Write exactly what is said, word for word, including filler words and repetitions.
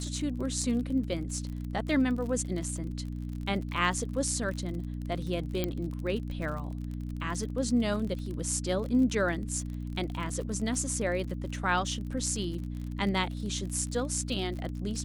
multitude were soon convinced that their member was innocent, and as it was certain that he had been in great peril, as it was known that he was still in durance, and as it was necessary that the trial should proceed, and that he should still stand at least